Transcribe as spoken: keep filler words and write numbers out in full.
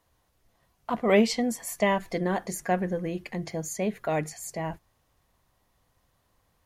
Operations staff did not discover the leak until Safeguard's staff.